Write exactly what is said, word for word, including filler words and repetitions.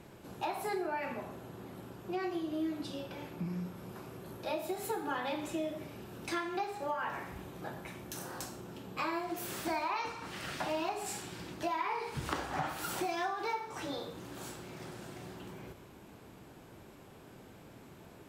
Essa não é bom. Não need you, Jacob. Mm. This is a bottom to come with water. Look. And set is that soda clean.